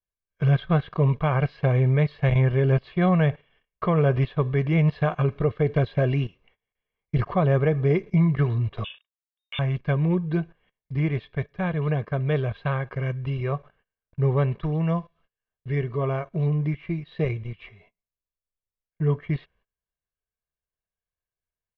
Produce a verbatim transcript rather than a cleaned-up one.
La sua scomparsa è messa in relazione con la disobbedienza al profeta Salih, il quale avrebbe ingiunto ai Tamud di rispettare una cammella sacra a Dio novantuno virgola undici sedici.